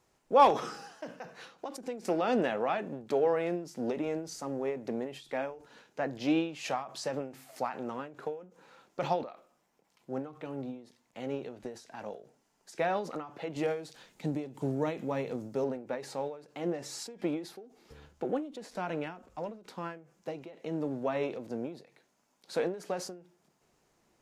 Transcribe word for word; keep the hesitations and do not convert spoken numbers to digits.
Whoa! Lots of things to learn there, right? Dorians, Lydians, some weird diminished scale, that G sharp seven flat nine chord. But hold up, we're not going to use any of this at all. Scales and arpeggios can be a great way of building bass solos, and they're super useful, but when you're just starting out, a lot of the time they get in the way of the music. So in this lesson,